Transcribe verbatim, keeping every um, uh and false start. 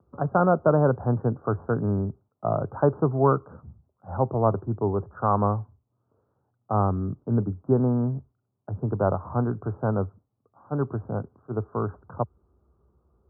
I found out that I had a penchant for certain uh, types of work. I help a lot of people with trauma. Um, in the beginning, I think about one hundred percent of one hundred percent for the first couple